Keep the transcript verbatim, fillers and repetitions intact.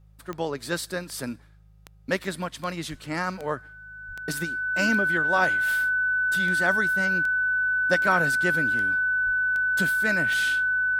comfortable existence and make as much money as you can? Or is the aim of your life to use everything that God has given you to finish